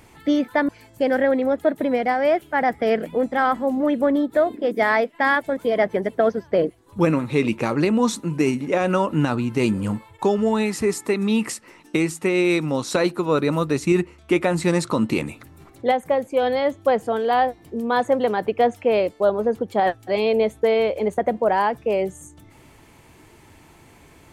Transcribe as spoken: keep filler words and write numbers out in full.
que nos reunimos por primera vez para hacer un trabajo muy bonito que ya está a consideración de todos ustedes. Bueno, Angélica, hablemos de llano navideño. ¿Cómo es este mix, este mosaico, podríamos decir? ¿Qué canciones contiene? Las canciones pues son las más emblemáticas que podemos escuchar en, este, en esta temporada, que es